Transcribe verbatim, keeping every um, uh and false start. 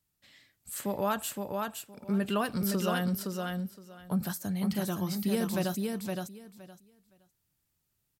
vor Ort, vor Ort, mit Leuten mit zu sein, Leuten zu sein, zu sein. Und was dann hinterher daraus wird, wer das wird, wer das